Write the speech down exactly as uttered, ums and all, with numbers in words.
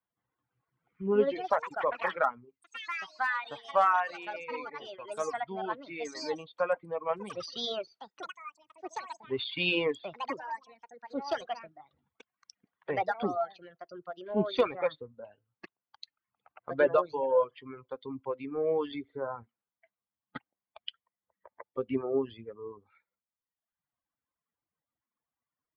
Non ci fa programmi. Safari, Call of Duty, vengono installati normalmente. The Sims. The Sims. Funzione, questo è bello. Vabbè, dopo ci ho montato un po' di musica. Funzione, questo è bello. Vabbè, dopo ci ho montato un po' di musica. Un po' di musica.